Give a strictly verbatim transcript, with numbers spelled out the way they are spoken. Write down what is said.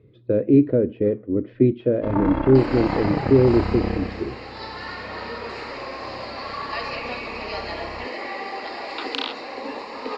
The EcoJet would feature an improvement in fuel efficiency.